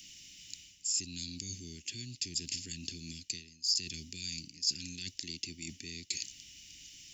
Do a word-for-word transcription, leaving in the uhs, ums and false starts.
The number who return to the rental market instead of buying is unlikely to be big.